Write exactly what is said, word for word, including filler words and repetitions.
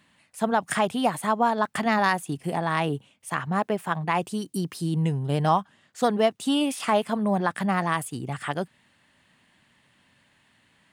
สำหรับใครที่อยากทราบว่าลัคนาราศีคืออะไรสามารถไปฟังได้ที่ อี พี หนึ่งเลยเนาะส่วนเว็บที่ใช้คำนวณลัคนาราศีนะคะก็